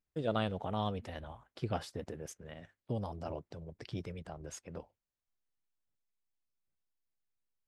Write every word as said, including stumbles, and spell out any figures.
じゃないのかな、みたいな気がしててですね。どうなんだろうって思って聞いてみたんですけど。